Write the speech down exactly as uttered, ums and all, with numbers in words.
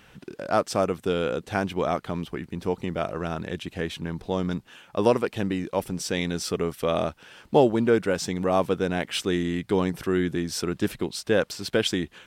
outside of the tangible outcomes, what you've been talking about around education and employment, a lot of it can be often seen as sort of uh, more window dressing rather than actually going through these sort of difficult steps, especially